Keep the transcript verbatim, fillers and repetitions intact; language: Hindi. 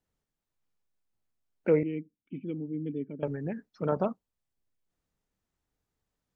तो ये किसी तो मूवी में देखा था, मैंने सुना था।